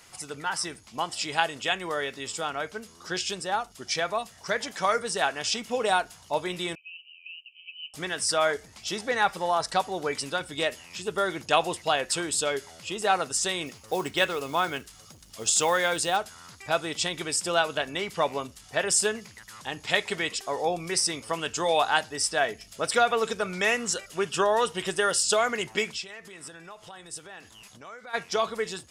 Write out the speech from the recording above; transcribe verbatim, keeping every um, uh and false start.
After the massive month she had in January at the Australian Open, Christian's out, Gracheva, Krejcikova's out. Now, she pulled out of Indian minutes, so she's been out for the last couple of weeks, and don't forget, she's a very good doubles player too, so she's out of the scene altogether at the moment. Osorio's out, Pavlyuchenkov is still out with that knee problem, Pedersen and Petkovic are all missing from the draw at this stage. Let's go have a look at the men's withdrawals, because there are so many big champions that are not playing this event. Novak Djokovic is